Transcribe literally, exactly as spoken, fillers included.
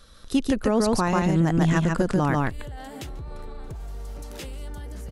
Keep, Keep the girls quiet and let me have a good lark.